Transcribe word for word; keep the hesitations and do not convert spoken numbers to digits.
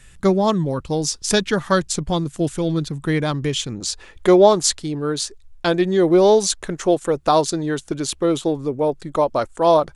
Go on, mortals, set your hearts upon the fulfillment of great ambitions. Go on, schemers, and in your wills, control for a thousand years the disposal of the wealth you got by fraud.